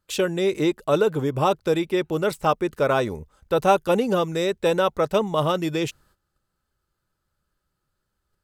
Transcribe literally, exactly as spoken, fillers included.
પરીક્ષણને એક અલગ વિભાગ તરીકે પુનર્સ્થાપિત કરાયું તથા કનિંઘહામને તેના પ્રથમ મહાનિદેશક